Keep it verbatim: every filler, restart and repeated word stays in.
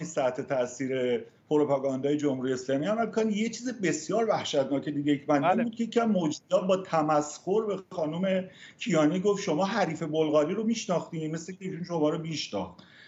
سطح تاثیر پروپاگاندای جمهوری اسلامی امریکا یه چیز بسیار وحشتناک دیگه یک من بله. بود که که مجدا با تمسخر به خانم کیانی گفت شما حریف بلغاری رو میشناختین مثل که ایشون شما رو میشناخت.